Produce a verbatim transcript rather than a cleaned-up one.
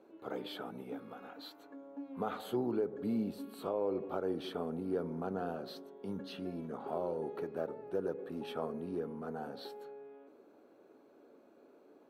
پریشانی من است. محصول بیست سال پریشانی من است این چین ها که در دل پیشانی من است.